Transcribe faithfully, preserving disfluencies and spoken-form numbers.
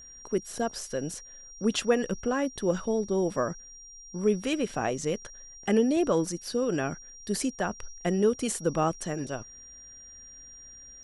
liquid substance which, when applied to a holdover, revivifies it and enables its owner to sit up and notice the bartender.